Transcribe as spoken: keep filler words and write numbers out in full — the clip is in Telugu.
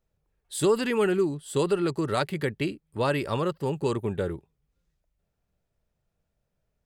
సోదరీమణులు సోదరులకు రాఖీ కట్టి వారి అమరత్వం కోరుకుంటారు.